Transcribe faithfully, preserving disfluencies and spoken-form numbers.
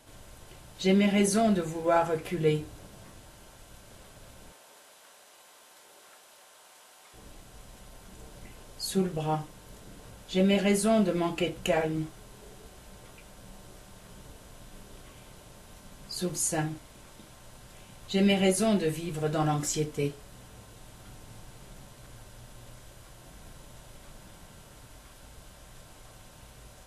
J'ai mes raisons de vouloir reculer. Sous le bras. J'ai mes raisons de manquer de calme. Sous le sein. J'ai mes raisons de vivre dans l'anxiété.